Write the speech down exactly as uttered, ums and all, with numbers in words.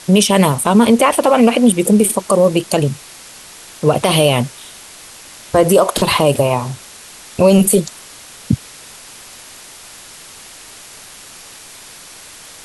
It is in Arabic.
مش انا فاهمه، انت عارفه طبعا الواحد مش بيكون بيفكر وهو بيتكلم وقتها يعني. فدي اكتر حاجه يعني. وانتي؟